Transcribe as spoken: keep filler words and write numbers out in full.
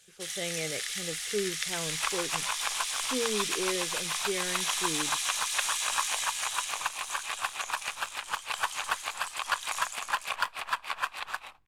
wonderful thing, and it kind of proves how important food is and sharing food.